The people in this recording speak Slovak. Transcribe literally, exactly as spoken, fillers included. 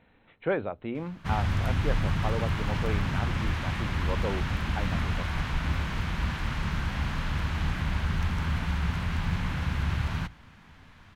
Čo je za tým a snažia sa spaľovacie motory navždy z našich životov aj na toto.